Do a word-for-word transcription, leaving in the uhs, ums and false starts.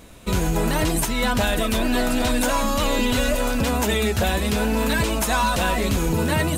Nani